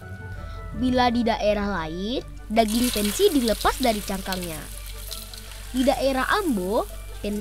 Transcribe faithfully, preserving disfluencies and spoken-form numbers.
Bila di daerah lain, daging pensi dilepas dari cangkangnya. Di daerah Ambo,